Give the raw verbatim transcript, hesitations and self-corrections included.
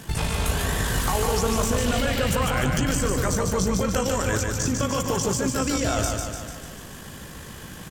Ahora los almacenes American Fry. Llévese los cascos por cincuenta dólares, sin pagos por sesenta días.